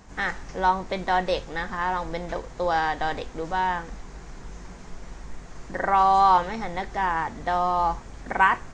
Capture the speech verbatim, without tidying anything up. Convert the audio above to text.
อ่ะลองเป็นดอเด็กนะคะลองเป็นตัวดอเด็กดูบ้างรอไม่หันอากาศดอรัด